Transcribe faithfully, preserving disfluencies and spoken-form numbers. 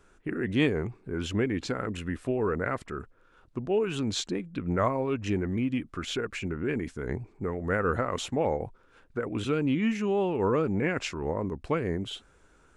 Here again, as many times before and after, the boy's instinctive knowledge and immediate perception of anything, no matter how small, that was unusual or unnatural on the plains